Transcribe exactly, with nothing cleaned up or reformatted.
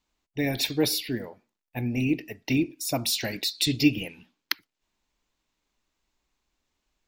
They are terrestrial and need a deep substrate to dig in.